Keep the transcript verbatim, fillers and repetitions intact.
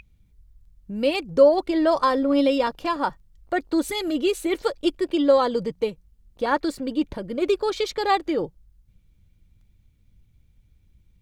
में दो किलो आलुएं लेई आखेआ हा पर तुसें मिगी सिर्फ इक किलो आलू दित्ते! क्या तुस मिगी ठग्गने दी कोशश करा 'रदे ओ?